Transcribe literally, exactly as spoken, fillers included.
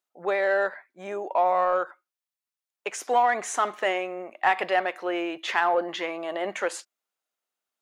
where you are exploring something academically challenging and interesting,